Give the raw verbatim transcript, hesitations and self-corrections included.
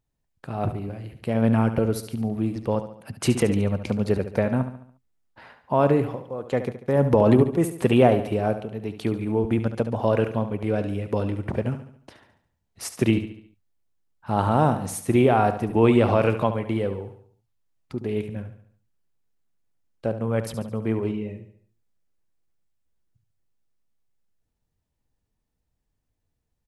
काफी भाई, Kevin Hart और उसकी मूवीज बहुत अच्छी चली है, मतलब मुझे लगता है ना। और हो- क्या कहते हैं, बॉलीवुड पे स्त्री आई थी यार, तूने देखी होगी वो भी, मतलब हॉरर कॉमेडी वाली है बॉलीवुड पे ना। स्त्री। हाँ हाँ, स्त्री आती वो ही है, हॉरर कॉमेडी है वो। तू देखना। तन्नू वेड्स मन्नू भी वही है।